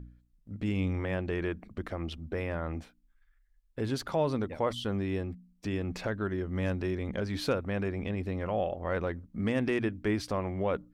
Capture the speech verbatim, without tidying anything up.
being mandated becomes banned, it just calls into yeah. question the in, the integrity of mandating, as you said, mandating anything at all, right? Like mandated based on what